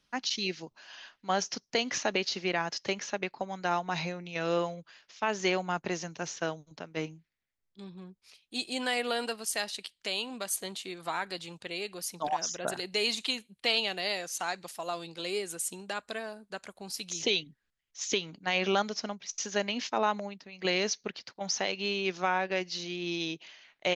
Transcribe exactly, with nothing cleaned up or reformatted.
ativo, mas tu tem que saber te virar, tu tem que saber comandar uma reunião, fazer uma apresentação também. Uhum. E, e na Irlanda você acha que tem bastante vaga de emprego assim para Nossa, brasileiro? Desde que tenha, né, saiba falar o inglês, assim, dá para dá para conseguir. sim, sim. Na Irlanda tu não precisa nem falar muito inglês, porque tu consegue vaga de